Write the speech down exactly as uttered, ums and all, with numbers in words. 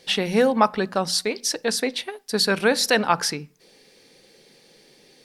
Als je heel makkelijk kan switchen tussen rust en actie.